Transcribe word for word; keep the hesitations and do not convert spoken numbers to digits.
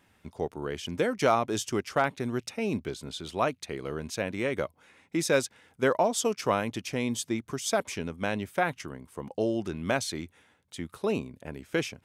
Corporation. Their job is to attract and retain businesses like Taylor in San Diego. He says they're also trying to change the perception of manufacturing from old and messy to clean and efficient.